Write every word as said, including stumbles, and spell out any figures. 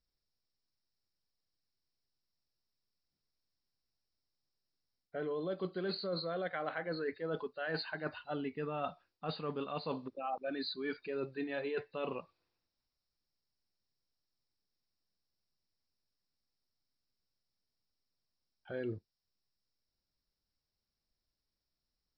حلو والله، كنت لسه اسالك على حاجه زي كده، كنت عايز حاجه تحلي كده، اشرب القصب بتاع بني سويف كده، الدنيا ايه اضطر. حلو.